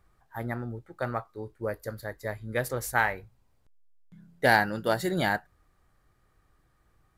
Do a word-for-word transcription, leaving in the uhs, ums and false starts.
hanya membutuhkan waktu dua jam saja hingga selesai. Dan untuk hasilnya,